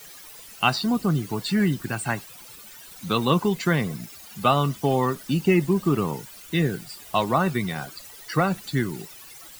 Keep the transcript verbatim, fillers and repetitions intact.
足元にご注意ください。The local train bound for Ikebukuro is arriving at track two.